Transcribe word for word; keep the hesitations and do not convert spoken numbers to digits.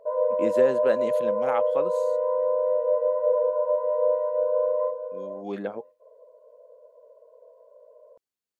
إزاز بقى نقفل الملعب خالص واللي هو